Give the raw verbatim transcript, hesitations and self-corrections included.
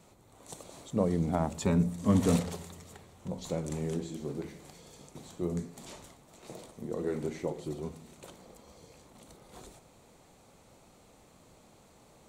It's not even half ten. I'm done. I'm not standing here, this is rubbish. Let's go. We've got to go into the shops as well.